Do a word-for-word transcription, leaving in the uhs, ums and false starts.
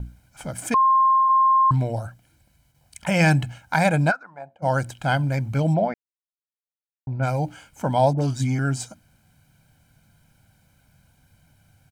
fifty or more. And I had another mentor at the time named Bill Moy. Know from all those years